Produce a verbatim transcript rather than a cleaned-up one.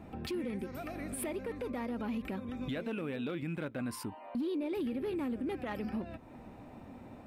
చూడండి, సరికొత్త ధారావాహిక ఎదలోయల్లో ఇంద్రధనస్సు ఈ నెల ఇరవై నాలుగున ప్రారంభం.